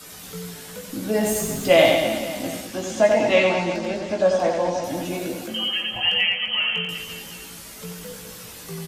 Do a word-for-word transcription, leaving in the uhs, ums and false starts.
this day, this, the second day when he was with the disciples, and Jesus